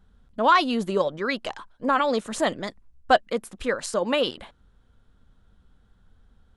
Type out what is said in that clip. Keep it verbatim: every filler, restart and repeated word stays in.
Now I use the old Eureka, not only for sentiment, but it's the purest so made.